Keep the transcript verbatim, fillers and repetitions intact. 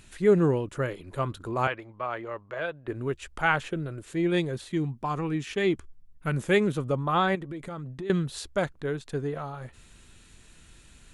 funeral train comes gliding by your bed, in which passion and feeling assume bodily shape, and things of the mind become dim spectres to the eye.